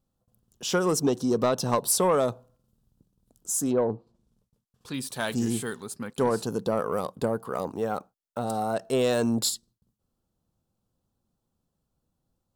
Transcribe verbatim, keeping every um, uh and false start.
shirtless Mickey about to help Sora seal. Please tag your shirtless Mickey. Door to the dark realm. Dark realm, yeah. Uh, and